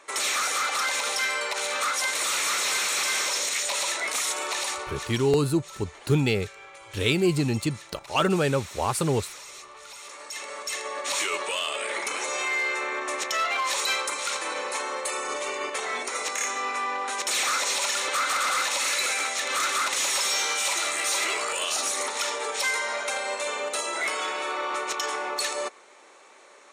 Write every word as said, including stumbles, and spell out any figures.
ప్రతిరోజూ పొద్దున్నే డ్రైనేజీ నుంచి దారుణమైన వాసన వస్తు